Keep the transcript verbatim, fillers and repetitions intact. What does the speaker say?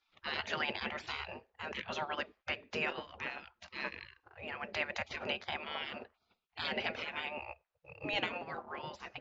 uh, Gillian Anderson, and that was a really big deal about, uh, you know, when David Duchovny came on, and him having, you know, more roles. I think